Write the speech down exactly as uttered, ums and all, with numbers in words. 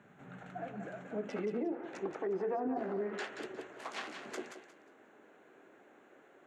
And what do you do? You freeze it on there.